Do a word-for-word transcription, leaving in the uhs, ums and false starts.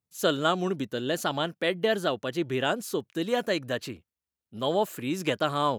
चल्लां म्हूण भितरलें सामान पेड्ड्यार जावपाची भिरांत सोंपतली आतां एकदांची. नवो फ्रीज घेतां हांव.